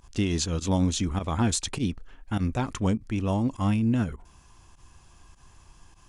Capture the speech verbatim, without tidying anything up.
Dears, as long as you have a house to keep, and that won't be long, I know.